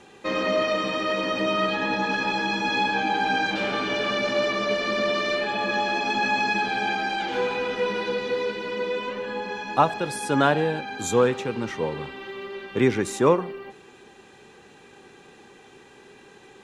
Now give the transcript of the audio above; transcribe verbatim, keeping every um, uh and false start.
Автор сценария Зоя Чернышова. Режиссер